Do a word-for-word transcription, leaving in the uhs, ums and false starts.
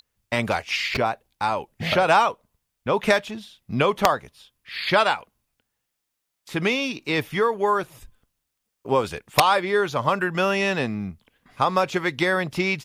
and got shut out. Right. Shut out. No catches, no targets. Shut out. To me, if you're worth, what was it, five years, one hundred million dollars, and how much of it guaranteed?